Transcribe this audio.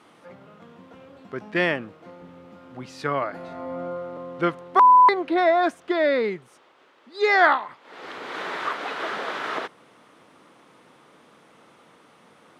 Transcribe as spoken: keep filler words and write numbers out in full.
But then, we saw it. The f***ing Cascades! Yeah!